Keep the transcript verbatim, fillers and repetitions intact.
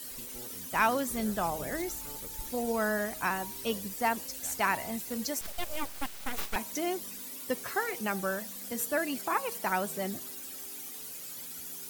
thousand dollars for uh, exempt status. And just in perspective, the current number is thirty-five thousand dollars